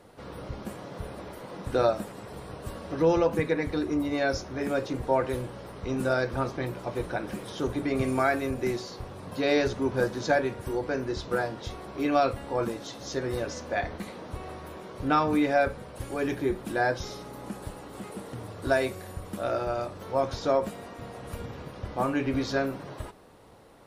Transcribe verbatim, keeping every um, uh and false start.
The role of mechanical engineers very much important in the advancement of a country. So keeping in mind in this, J I S Group has decided to open this branch in our college seven years back. Now we have well-equipped labs like uh, workshop, foundry division,